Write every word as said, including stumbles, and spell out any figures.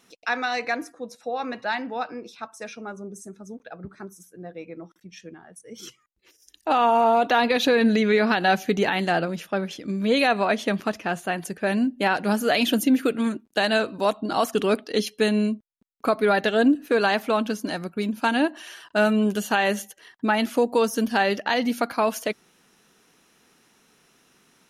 einmal ganz kurz vor mit deinen Worten. Ich habe es ja schon mal so ein bisschen versucht, aber du kannst es in der Regel noch viel schöner als ich. Oh, danke schön, liebe Johanna, für die Einladung. Ich freue mich mega, bei euch hier im Podcast sein zu können. Ja, du hast es eigentlich schon ziemlich gut in deine Worten ausgedrückt. Ich bin Copywriterin für Live-Launches und Evergreen Funnel. Ähm, das heißt, mein Fokus sind halt all die Verkaufstexte,